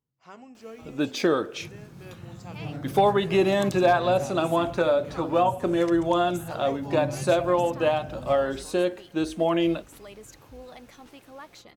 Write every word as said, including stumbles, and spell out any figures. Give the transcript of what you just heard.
the church. Before we get into that lesson, I want to, to welcome everyone. Uh, we've got several that are sick this morning. Latest cool and comfy collection.